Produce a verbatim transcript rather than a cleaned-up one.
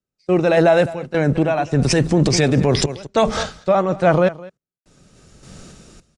sur de la isla de Fuerteventura, a la ciento seis punto siete y por supuesto todas nuestras redes